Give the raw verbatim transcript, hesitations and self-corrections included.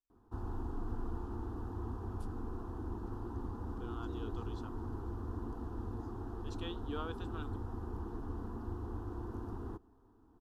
Pero no ha tenido tu risa. Es que yo a veces me lo...